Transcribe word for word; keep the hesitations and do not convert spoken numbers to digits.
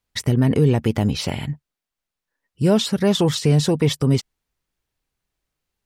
järjestelmän ylläpitämiseen. Jos resurssien supistumis